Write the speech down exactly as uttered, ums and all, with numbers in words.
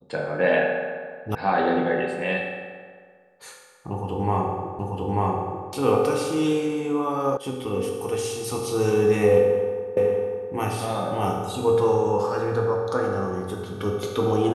お茶で、なはい、やりがいですね。なるほど。まあ、なるほど。まあ、ちょっと私は、ちょっと今年新卒で、まあ、しはまあ、仕事を始めたばっかりなので、ちょっとどっちとも言え